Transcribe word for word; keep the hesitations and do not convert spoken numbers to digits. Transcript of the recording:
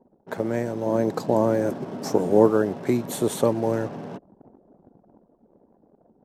Command line client for ordering pizza somewhere.